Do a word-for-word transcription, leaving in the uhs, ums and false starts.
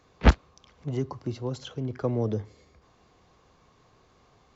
где купить в астрахани комоды